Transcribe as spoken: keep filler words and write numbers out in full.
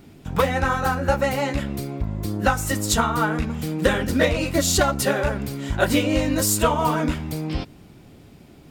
When all our loving lost its charm, learned to make a shelter out in the storm.